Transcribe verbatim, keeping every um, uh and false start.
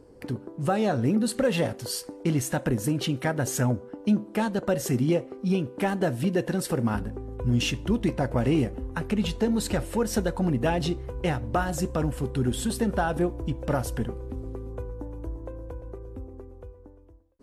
vai além dos projetos. Ele está presente em cada ação, em cada parceria e em cada vida transformada. No Instituto Itaquareia, acreditamos que a força da comunidade é a base para um futuro sustentável e próspero.